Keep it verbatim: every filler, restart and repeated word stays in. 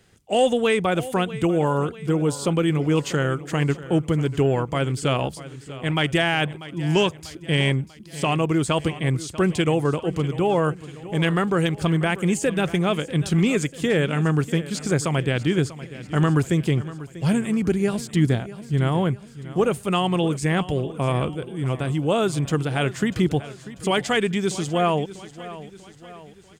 all the way by the all front the door, the there was somebody in a wheelchair trying to open the door by themselves. And my dad looked and saw nobody was helping and sprinted over to open the door. And I remember him coming back, and he said nothing of it. And to me as a kid, I remember thinking, just because I saw my dad do this, I remember thinking, why didn't anybody else do that? You know, and what a phenomenal example, uh, that, you know, that he was in terms of how to treat people. So I try to do this as well.